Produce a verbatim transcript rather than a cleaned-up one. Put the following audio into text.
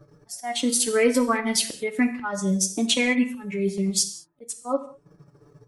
sessions to raise awareness for different causes and charity fundraisers. It's both